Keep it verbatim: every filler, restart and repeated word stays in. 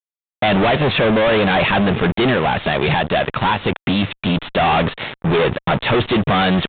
And wife of the show, Lori, and I had them for dinner last night. We had uh, the classic beef Dietz dogs with uh, toasted buns